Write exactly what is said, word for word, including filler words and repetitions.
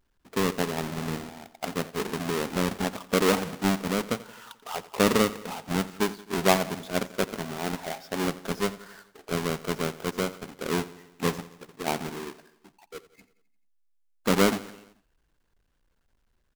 كده طبعا من الحاجات اللي لو انت هتختار واحد اتنين تلاتة وهتقرر وهتنفذ، وبعد مش عارف فترة معينة هيحصل لك كذا وكذا وكذا وكذا، فانت ايه لازم ترجع عمل الحاجات دي. تمام.